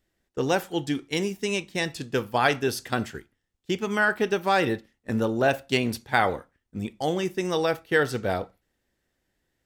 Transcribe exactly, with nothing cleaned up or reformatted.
The left will do anything it can to divide this country. Keep America divided, and the left gains power. And the only thing the left cares about